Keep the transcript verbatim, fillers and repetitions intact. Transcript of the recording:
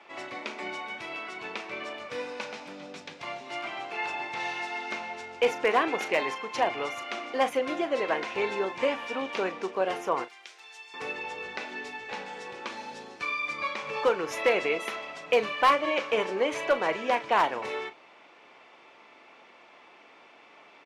Esperamos que al escucharlos, la semilla del Evangelio dé fruto en tu corazón. Con ustedes, el Padre Ernesto María Caro.